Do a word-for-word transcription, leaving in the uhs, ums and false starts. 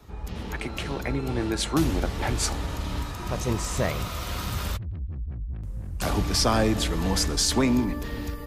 I could kill anyone in this room with a pencil. That's insane. I hope the side's remorseless swing